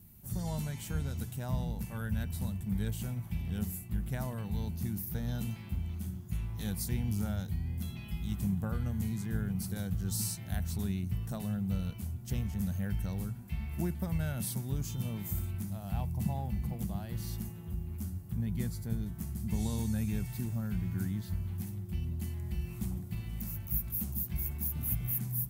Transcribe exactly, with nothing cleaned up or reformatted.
Definitely want to make sure that the cowl are in excellent condition. If your cowl are a little too thin, it seems that you can burn them easier instead of just actually coloring the, changing the hair color. We put them in a solution of uh, alcohol and cold ice, and it gets to below negative two hundred degrees.